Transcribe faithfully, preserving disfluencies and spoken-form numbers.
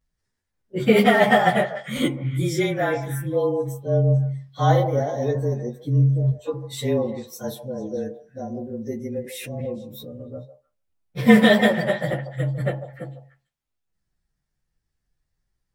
D J'in arkasında olmak isterdim. Hayır ya, evet evet etkinlikten çok şey oldu, saçma oldu. Evet. Ben de bunu dediğime pişman oldum sonradan.